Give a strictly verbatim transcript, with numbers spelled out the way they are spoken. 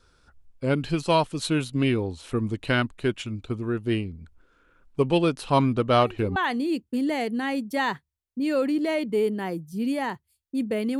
and his officers' meals from the camp kitchen to the ravine. The bullets hummed about him. Wà ní ìpínlẹ̀ Niger ní orílẹ̀-èdè Nàìjíríà, ibẹ̀ ni